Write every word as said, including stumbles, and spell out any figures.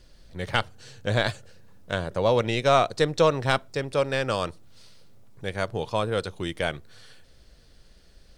นะครับนะฮะอ่าแต่ว่าวันนี้ก็เจ้มจนครับเจ้มจนแน่นอนนะครับหัวข้อที่เราจะคุยกัน